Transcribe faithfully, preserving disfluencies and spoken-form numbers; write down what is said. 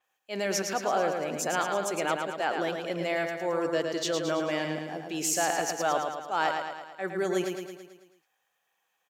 And there's a couple other things, and I'll, once again, I'll put that link in there for the Digital Nomad visa as well. But I really